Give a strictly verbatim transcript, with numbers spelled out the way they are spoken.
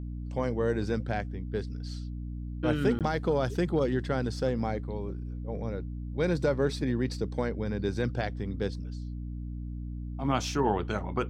point where it is impacting business. Mm. I think, Michael, I think what you're trying to say, Michael, I don't want to, when has diversity reached a point when it is impacting business? I'm not sure with that one, but